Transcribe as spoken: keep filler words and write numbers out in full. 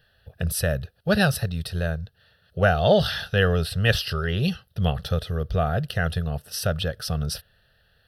and said, "What else had you to learn?" "Well, there was mystery," the Mock Turtle replied, counting off the subjects on his